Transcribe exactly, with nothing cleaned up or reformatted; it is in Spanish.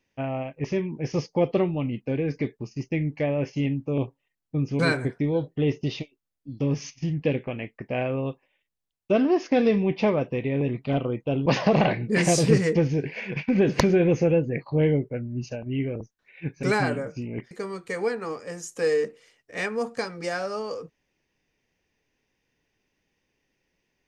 ah, ese, esos cuatro monitores que pusiste en cada asiento con su Claro. respectivo PlayStation dos interconectado. Tal vez jale mucha batería del carro y tal va a arrancar Sí, después de, después de dos horas de juego con mis amigos. O sea, sí, claro. sí, Y como que bueno, este, hemos cambiado